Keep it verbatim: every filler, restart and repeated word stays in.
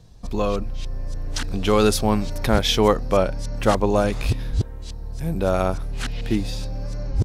upload. Enjoy this one. It's kind of short, but drop a like and uh, peace.